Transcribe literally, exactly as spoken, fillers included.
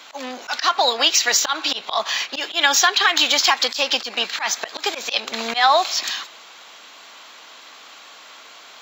a couple of weeks for some people. You, you know, sometimes you just have to take it to be pressed. But look at this. It melts